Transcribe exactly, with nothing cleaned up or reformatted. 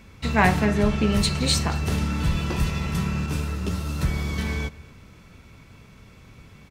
A gente vai fazer o peeling de cristal.